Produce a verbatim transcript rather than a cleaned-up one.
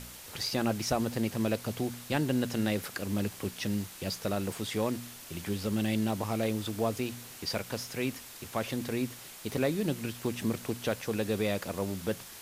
ክርስቲያን አዲስ ዓመትን የተመለከቱ ያንድነትና የፍቅር መልእክቶችን ያስተላልፉ ሲሆን የልጆች ዘመናዊና ባህላዊ ውዝዋዜ፣ የሰርከስ ትርኢት፣ የፋሽን ትርኢት፣ የተለያዩ ንግድ ድርጅቶች ምርቶቻቸውን ለገበያ ያቀረቡበት